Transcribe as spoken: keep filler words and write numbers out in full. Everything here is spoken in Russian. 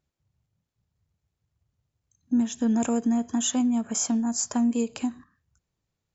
международные отношения в восемнадцатом веке